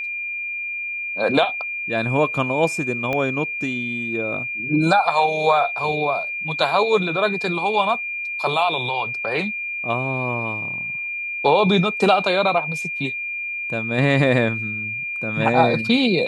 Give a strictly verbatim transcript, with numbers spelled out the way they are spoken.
آه، لا. يعني هو كان قاصد ان هو ينط ي... لا، هو هو متهور لدرجة اللي هو نط، خلاه على الله، انت فاهم. اه وهو بينط لقى طيارة راح مسك فيها. تمام. تمام. في